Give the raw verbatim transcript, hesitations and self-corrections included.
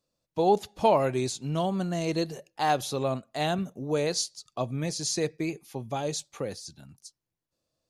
Both parties nominated Absalom M. West of Mississippi for vice president.